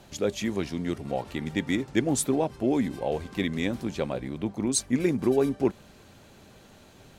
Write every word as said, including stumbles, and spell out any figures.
Legislativa Júnior Mock M D B demonstrou apoio ao requerimento de Amarildo Cruz e lembrou a importância